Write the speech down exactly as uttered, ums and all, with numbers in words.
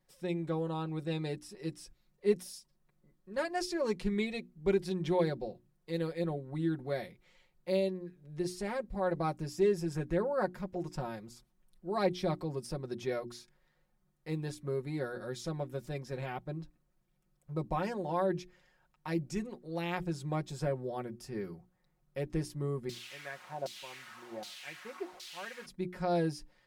thing going on with him. It's it's it's not necessarily comedic, but it's enjoyable in a in a weird way. And the sad part about this is, is that there were a couple of times where I chuckled at some of the jokes in this movie or, or some of the things that happened. But by and large, I didn't laugh as much as I wanted to at this movie, and that kind of bummed me out. I think it's, part of it's because